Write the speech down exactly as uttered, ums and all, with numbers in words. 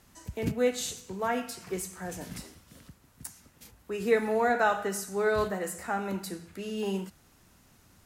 in which light is present. We hear more about this world that has come into being